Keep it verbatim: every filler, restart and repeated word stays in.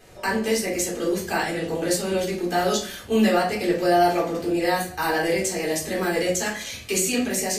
antes de que se produzca en el Congreso de los Diputados un debate que le pueda dar la oportunidad a la derecha y a la extrema derecha, que siempre se ha